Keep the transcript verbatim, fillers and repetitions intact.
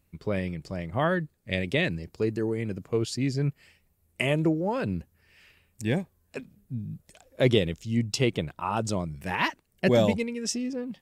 playing and playing hard. And again, they played their way into the postseason and won. Yeah. Again, if you'd taken odds on that at well, the beginning of the season,